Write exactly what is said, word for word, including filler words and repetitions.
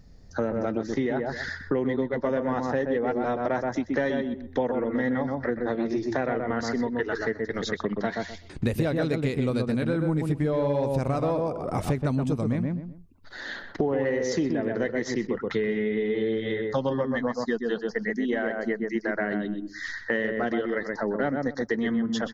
Andalucía, lo único que podemos hacer es llevarla a la práctica y por lo menos rentabilizar al máximo que la gente no se contagie. Decía, alcalde, que lo de tener el municipio cerrado afecta mucho también. Pues sí, la verdad que sí, porque todos los negocios de hostelería, aquí en Dilara hay eh, varios restaurantes que tenían mucha